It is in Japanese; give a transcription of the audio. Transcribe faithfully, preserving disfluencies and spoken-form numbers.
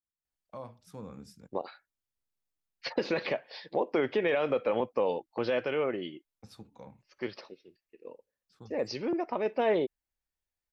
あ、そうなんですね。まあ、そうです。なんか、もっと受け狙うんだったらもっとこじゃれた料理そっか。作ると思うんですけど、じゃあそうです。自分が食べたい